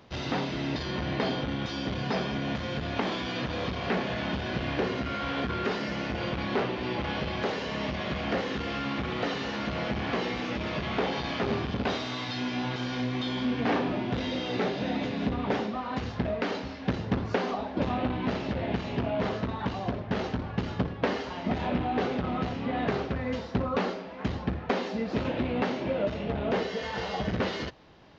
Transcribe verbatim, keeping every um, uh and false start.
She's looking good, no doubt.